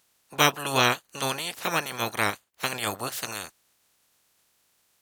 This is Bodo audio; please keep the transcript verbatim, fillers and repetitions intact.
बाब्लुआ न'नि खामानि मावग्रा आंनियावबो सोङो।